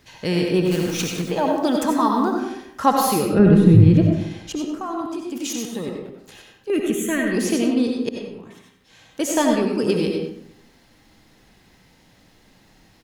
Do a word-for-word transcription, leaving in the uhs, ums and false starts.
e, evleri bu şekilde. Yani bunların tamamını kapsıyor, öyle söyleyelim. Şimdi kanun teklifi şunu söylüyor. Diyor ki sen diyor senin bir evin var ve sen diyor bu evi